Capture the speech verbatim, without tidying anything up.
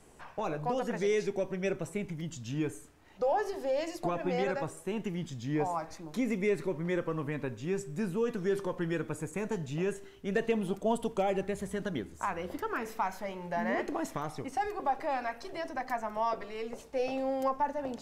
Olha, doze vezes com a primeira para cento e vinte dias. doze vezes com, com a primeira, primeira para cento e vinte dias. Ótimo. quinze vezes com a primeira para noventa dias, dezoito vezes com a primeira para sessenta dias, e ainda temos o Construcard até sessenta meses. Ah, daí fica mais fácil ainda, né? Muito mais fácil. E sabe o que é bacana? Aqui dentro da Casa Mobile, eles têm um apartamentinho